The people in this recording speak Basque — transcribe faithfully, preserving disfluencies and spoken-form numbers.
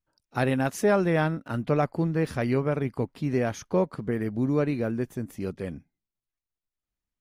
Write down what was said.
Haren atzealdean, antolakunde jaioberriko kide askok bere buruari galdetzen zioten.